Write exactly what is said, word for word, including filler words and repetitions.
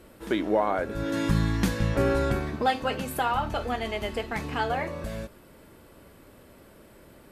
feet wide. Like what you saw, but wanted in a different color?